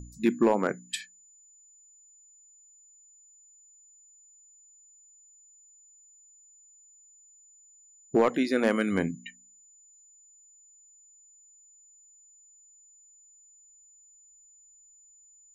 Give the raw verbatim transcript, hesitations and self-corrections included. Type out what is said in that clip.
diplomat, what is an amendment?